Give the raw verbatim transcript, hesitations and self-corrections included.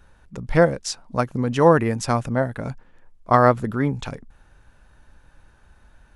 The parrots, like the majority in South America, are of the green type.